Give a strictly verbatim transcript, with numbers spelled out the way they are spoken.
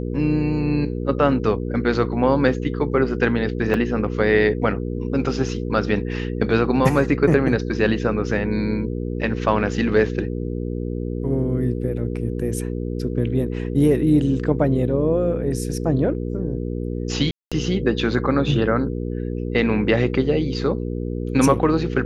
Mm, no tanto, empezó como doméstico, pero se terminó especializando, fue, bueno, entonces sí, más bien, empezó como doméstico y terminó especializándose en, en fauna silvestre. Uy, pero qué tesa, súper bien. ¿Y el, y el compañero es español? Sí, sí, sí, de hecho se conocieron en un viaje que ella hizo, no me Sí, acuerdo si fue el